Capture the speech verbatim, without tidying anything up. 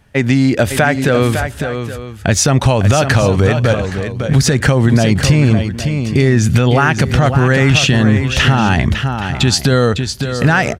The effect the of, effect of as some call the COVID, the COVID, but we'll say COVID nineteen is the lack of preparation time. time. Just there, and I,